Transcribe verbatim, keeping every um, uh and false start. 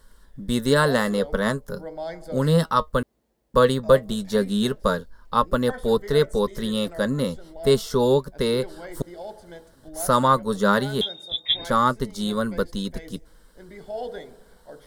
विद्या लैने परैंत उ'नें अपनी बड़ी बड्डी जगीर पर अपने पोतरे पोतरियें कन्नै ते शौक ते समां गुजारियै शांत जीवन बतीत कीता।